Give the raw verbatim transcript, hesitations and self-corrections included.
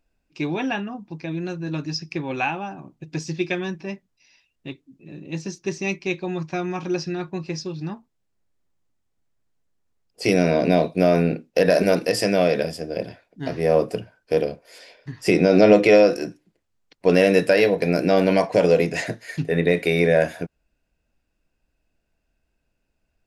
que vuela, ¿no? Porque había uno de los dioses que volaba específicamente. Eh, eh, ese decían que como estaba más relacionado con Jesús, ¿no? Sí, no, no, no, no, era, no, ese no era, ese no era. Ah, Había otro. Pero sí, no, no lo quiero poner en detalle porque no, no, no me acuerdo ahorita. Tendría que ir a